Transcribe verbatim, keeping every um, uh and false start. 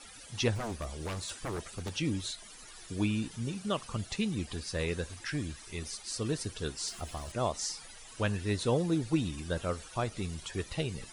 Jehovah once fought for the Jews, we need not continue to say that the truth is solicitous about us, when it is only we that are fighting to attain it.